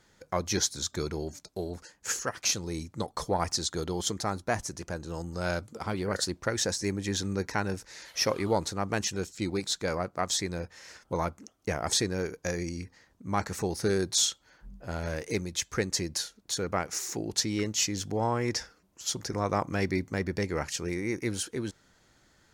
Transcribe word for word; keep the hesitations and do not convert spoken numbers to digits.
are just as good, or or fractionally not quite as good, or sometimes better, depending on uh, how you actually process the images and the kind of shot you want. And I mentioned a few weeks ago, I, I've seen a well, I yeah, I've seen a, a Micro Four Thirds uh, image printed to about forty inches wide, something like that, maybe maybe bigger actually. It, it was it was